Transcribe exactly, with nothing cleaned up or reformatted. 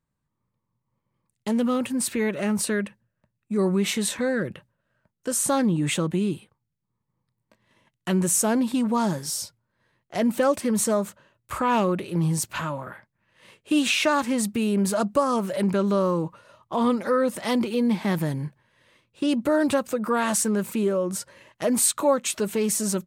And the mountain spirit answered, "Your wish is heard. The sun you shall be." And the sun he was, and felt himself proud in his power. He shot his beams above and below, on earth and in heaven. He burnt up the grass in the fields, and scorched the faces of